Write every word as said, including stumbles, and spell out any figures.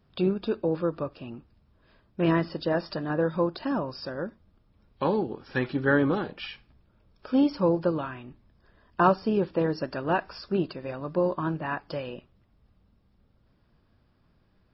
due to overbooking. May I suggest another hotel, sir? Oh, thank you very much. Please hold the line. I'll see if there's a deluxe suite available on that day.